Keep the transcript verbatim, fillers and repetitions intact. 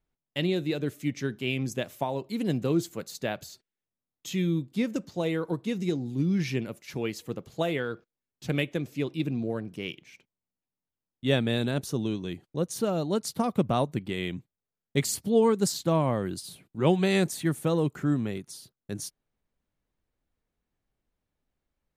any of the other future games that follow, even in those footsteps, to give the player or give the illusion of choice for the player to make them feel even more engaged. Yeah, man, absolutely. Let's uh, let's talk about the game. Explore the stars, romance your fellow crewmates, and